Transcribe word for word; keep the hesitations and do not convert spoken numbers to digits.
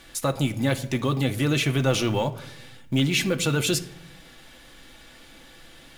W ostatnich dniach i tygodniach wiele się wydarzyło. Mieliśmy przede wszystkim...